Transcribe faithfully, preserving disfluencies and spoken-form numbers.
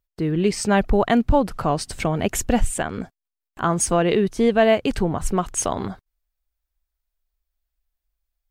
Du lyssnar på en podcast från Expressen. Ansvarig utgivare är Thomas Mattsson.